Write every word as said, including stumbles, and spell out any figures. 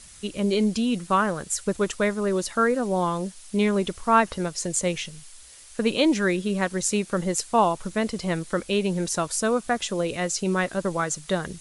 and indeed violence with which Waverley was hurried along nearly deprived him of sensation, for the injury he had received from his fall prevented him from aiding himself so effectually as he might otherwise have done.